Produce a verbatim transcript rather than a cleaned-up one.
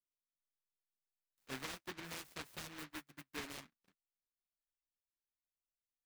Özellikle birine seslenme gibi bir dönem